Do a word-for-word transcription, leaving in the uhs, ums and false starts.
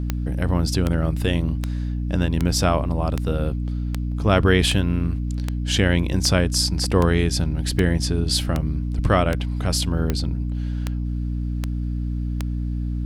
everyone's doing their own thing, and then you miss out on a lot of the collaboration, sharing insights and stories and experiences from the product, customers, and